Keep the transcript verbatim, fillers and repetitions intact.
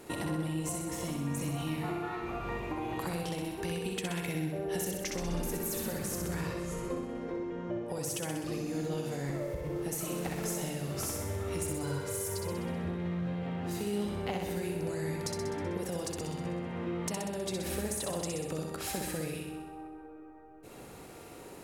amazing things in here. Cradling a baby dragon as it draws its first breath, or strangling your lover as he exhales his last. Feel every word with Audible. Download your first audiobook for free.